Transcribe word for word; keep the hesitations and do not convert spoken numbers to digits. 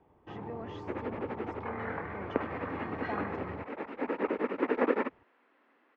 живешь с теми, с кем хочешь, там, где